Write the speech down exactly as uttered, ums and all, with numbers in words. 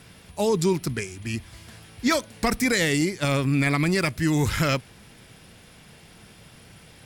Adult Baby. Io partirei uh, nella maniera più uh,